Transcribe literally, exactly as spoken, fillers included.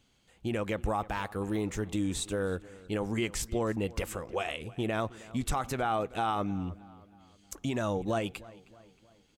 you know, get brought back or reintroduced or, you know, re-explored in a different way. You know, you talked about, um, you know, like